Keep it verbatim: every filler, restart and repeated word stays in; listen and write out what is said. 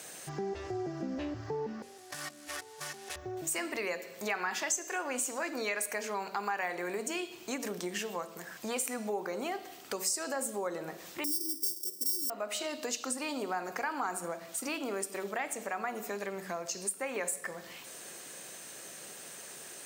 Всем привет! Я Маша Осетрова, и сегодня я расскажу вам о морали у людей и других животных. Если Бога нет, то все дозволено. Обобщают точку зрения Ивана Карамазова, среднего из трех братьев в романе Федора Михайловича Достоевского.